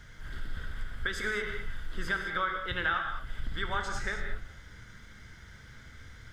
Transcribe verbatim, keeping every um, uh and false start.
Basically, he's gonna be going in and out. If you watch his hip,